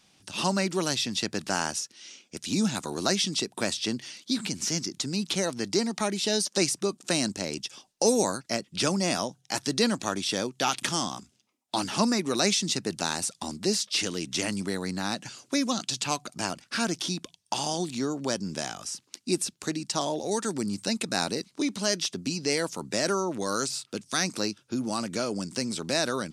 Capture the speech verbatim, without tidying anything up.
The Homemade Relationship Advice. If you have a relationship question, you can send it to me care of the Dinner Party Show's Facebook fan page or at jonelle at the dinner party show dot com. On Homemade Relationship Advice on this chilly January night, we want to talk about how to keep all your wedding vows. It's a pretty tall order when you think about it. We pledge to be there for better or worse, but frankly, who'd want to go when things are better and